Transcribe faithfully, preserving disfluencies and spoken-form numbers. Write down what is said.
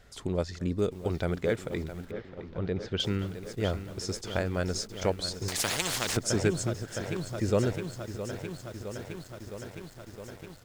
tun, was ich liebe und damit Geld verdienen. Und inzwischen, ja, ist es Teil meines Jobs, in der Hängematte zu sitzen, die Sonne, die Sonne, die Sonne, die Sonne, die Sonne, die Sonne.